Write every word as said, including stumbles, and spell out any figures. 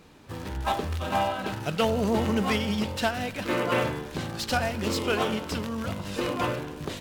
I don't wanna be a tiger, 'cause tigers play too rough.